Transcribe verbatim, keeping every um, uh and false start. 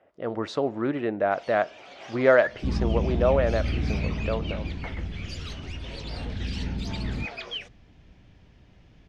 And we're so rooted in that, that we are at peace in what we know and at peace in what we don't know.